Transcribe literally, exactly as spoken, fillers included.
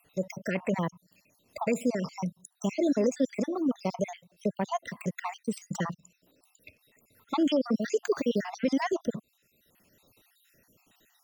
காட்டினார். கடைசியாக யாரும் எளிதில் திரும்ப முடியாத ஒரு பள்ளத்தாக்கிற்கு அழைத்து சென்றார். அங்கே ஒரு மலைக்குகையில் அளவில்லாத